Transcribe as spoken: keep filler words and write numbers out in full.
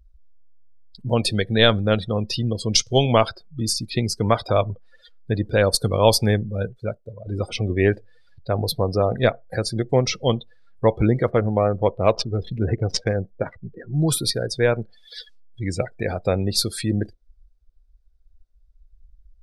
Monte McNair, wenn da nicht noch ein Team noch so einen Sprung macht, wie es die Kings gemacht haben, ne, die Playoffs können wir rausnehmen, weil, wie gesagt, da war die Sache schon gewählt. Da muss man sagen, ja, herzlichen Glückwunsch. Und Rob Pelinka vielleicht nochmal ein Wort dazu, weil viele Lakers-Fans dachten, der muss es ja jetzt werden. Wie gesagt, der hat dann nicht so viel mit